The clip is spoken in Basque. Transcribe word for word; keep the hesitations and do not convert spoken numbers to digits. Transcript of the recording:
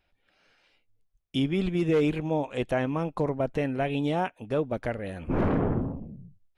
Ibilbide irmo eta emankor baten lagina gau bakarrean.